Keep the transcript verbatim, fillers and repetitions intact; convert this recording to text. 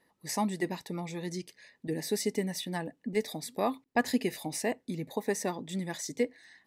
Au sein du département juridique de la Société nationale des transports, Patrick est français, il est professeur d'université